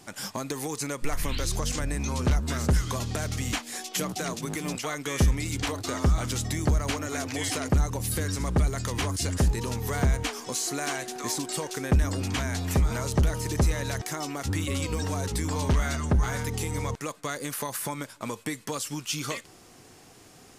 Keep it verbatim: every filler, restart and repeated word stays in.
On the roads in the black from best squash man in no lap man. Got a bad beat, drop that, wiggle and wine girl, show me you broke that. I just do what I wanna like most like. Now I got feds in my back like a rucksack. They don't ride or slide, they still talking and they're all mad. Now it's back to the T I like counting my P, yeah you know what I do alright. I ain't the king in my block, but I ain't far from it. I'm a big boss, real G hot.